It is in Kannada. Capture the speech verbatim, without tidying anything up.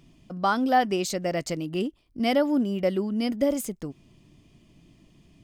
ಬಾಂಗ್ಲಾದೇಶದ ರಚನೆಗೆ ನೆರವು ನೀಡಲು ನಿರ್ಧರಿಸಿತು.